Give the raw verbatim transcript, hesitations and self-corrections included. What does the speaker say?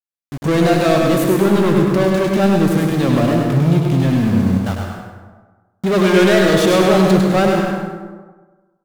우크라이나가 예소련으로부터 탈퇴하는 것을 기념하는 독립기념일입니다. 이번 훈련에 러시아와 한접한